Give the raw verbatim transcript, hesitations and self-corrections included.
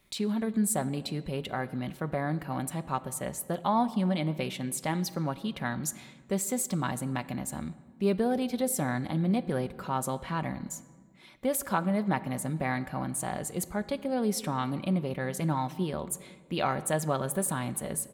two hundred seventy-two page argument for Baron Cohen's hypothesis that all human innovation stems from what he terms the systemizing mechanism, the ability to discern and manipulate causal patterns. This cognitive mechanism, Baron Cohen says, is particularly strong in innovators in all fields, the arts as well as the sciences,